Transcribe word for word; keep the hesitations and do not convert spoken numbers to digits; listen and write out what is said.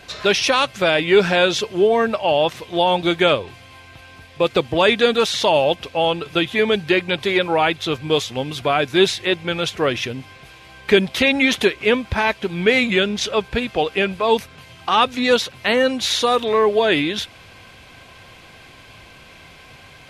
The shock value has worn off long ago, but the blatant assault on the human dignity and rights of Muslims by this administration continues to impact millions of people in both obvious and subtler ways.